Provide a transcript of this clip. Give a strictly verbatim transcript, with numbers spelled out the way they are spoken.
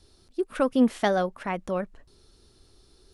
"You croaking fellow," cried Thorpe.